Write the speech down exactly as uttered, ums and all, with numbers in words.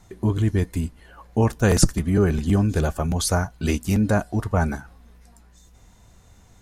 Ugly Betty, Horta escribió el guion de la famosa "Leyenda urbana".